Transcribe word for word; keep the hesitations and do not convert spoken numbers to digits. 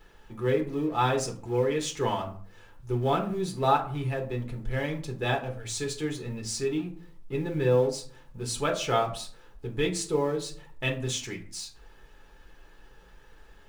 the gray blue eyes of Gloria Strong, the one whose lot he had been comparing to that of her sisters in the city, in the mills, the sweatshops, the big stores, and the streets.